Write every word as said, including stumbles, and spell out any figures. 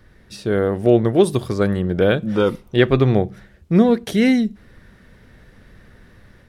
волны воздуха за ними, да? Да. Я подумал, ну окей.